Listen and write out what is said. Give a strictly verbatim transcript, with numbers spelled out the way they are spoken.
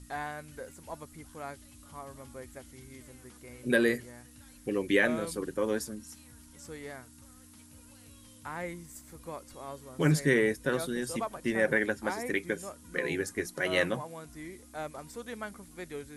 and some other people I can't remember exactly who's in the game. Dale. Yeah. Colombianos, um, sobre todo eso. So yeah. I forgot what I was going to bueno, say. Es que Estados yeah, Unidos okay, so sí tiene reglas más estrictas, pero y ves que España um, no. Um, I'm still doing Minecraft videos.